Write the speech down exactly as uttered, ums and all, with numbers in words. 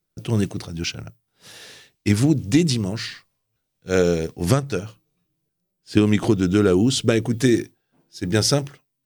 Tout le monde écoute Radio Chaland. Et vous, dès dimanche, euh, aux vingt heures, c'est au micro de Delahousse. Bah écoutez, c'est bien simple.